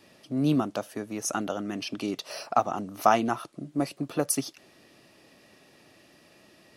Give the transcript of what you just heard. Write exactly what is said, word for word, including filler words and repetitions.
niemand dafür, wie es anderen Menschen geht, aber an Weihnachten möchten plötzlich